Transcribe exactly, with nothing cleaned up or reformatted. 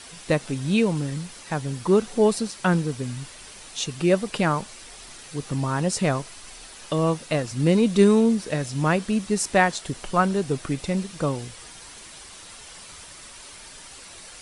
that the yeomen having good horses under them should give account, with the miners' help, of as many Doones as might be dispatched to plunder the pretended gold.